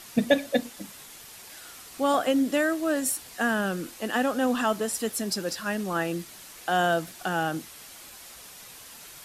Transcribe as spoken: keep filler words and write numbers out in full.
Well, and there was, um, and I don't know how this fits into the timeline of um,